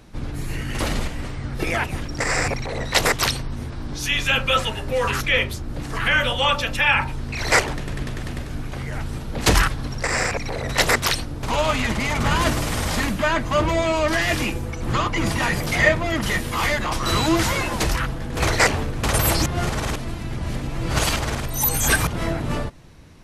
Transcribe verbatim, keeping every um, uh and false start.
Seize that vessel before it escapes. Prepare to launch attack. Oh, you hear that? She's back for more already. Don't these guys ever get tired of losing?